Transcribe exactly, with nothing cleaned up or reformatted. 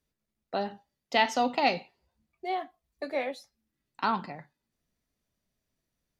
But that's okay. Yeah, who cares? I don't care.